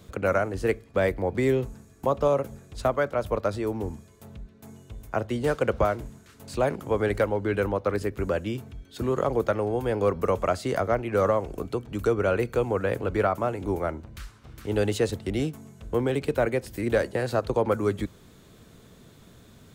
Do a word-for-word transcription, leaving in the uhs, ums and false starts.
kendaraan listrik, baik mobil, motor, sampai transportasi umum. Artinya ke depan, selain kepemilikan mobil dan motor listrik pribadi, seluruh angkutan umum yang beroperasi akan didorong untuk juga beralih ke moda yang lebih ramah lingkungan. Indonesia sendiri memiliki target setidaknya satu koma dua juta